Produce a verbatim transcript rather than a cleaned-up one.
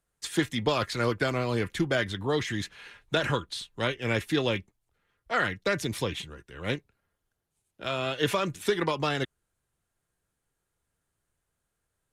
it's fifty bucks, and I look down and I only have two bags of groceries, that hurts, right? And I feel like, all right, that's inflation right there, right? Uh, if I'm thinking about buying a